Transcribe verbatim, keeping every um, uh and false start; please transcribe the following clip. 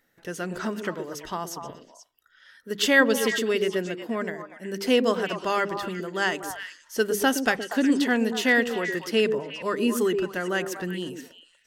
as uncomfortable as possible. The chair was situated in the corner, and the table had a bar between the legs, so the suspect couldn't turn the chair toward the table or easily put their legs beneath.